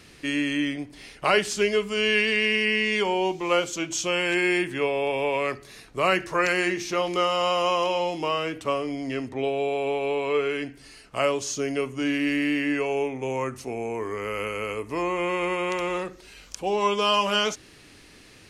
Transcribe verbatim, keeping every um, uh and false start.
I sing of thee, O blessed Savior, thy praise shall now my tongue employ. I'll sing of thee, O Lord, forever, for thou hast